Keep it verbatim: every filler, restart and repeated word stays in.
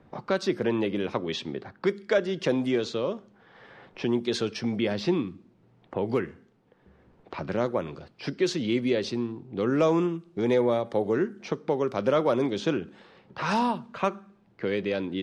똑같이 그런 얘기를 하고 있습니다. 끝까지 견디어서 주님께서 준비하신 복을 받으라고 하는 것, 주께서 예비하신 놀라운 은혜와 복을, 축복을 받으라고 하는 것을 다 각 교회에 대한 이